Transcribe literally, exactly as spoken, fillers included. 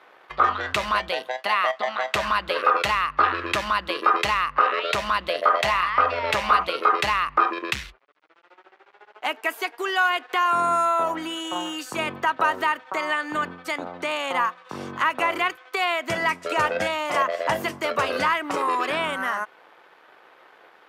Toma de tra, toma, toma de tra, toma de tra, toma de tra, toma de tra. Es que ese culo está obligado, está pa' darte la noche entera, agarrarte de la cadera, hacerte bailar morena.